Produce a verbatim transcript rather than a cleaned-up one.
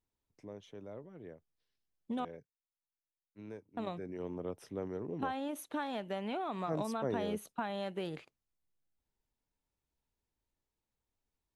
atılan şeyler var ya. No, e, ne, ne tamam. deniyor onları hatırlamıyorum ama. Panya İspanya deniyor ama onlar Pandispanya, Panya evet. İspanya değil.